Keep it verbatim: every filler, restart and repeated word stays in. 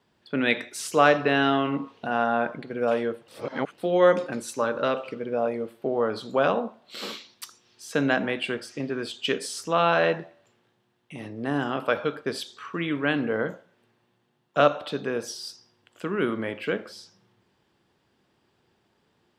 So I'm going to make slide down, uh, give it a value of four, and slide up, give it a value of four as well. Send that matrix into this J I T slide. And now if I hook this pre-render up to this through matrix,